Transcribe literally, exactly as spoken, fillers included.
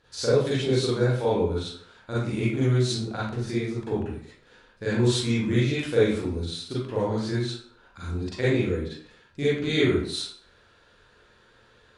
selfishness of their followers, and the ignorance and apathy of the public, there must be rigid faithfulness to promises and, at any rate, the appearance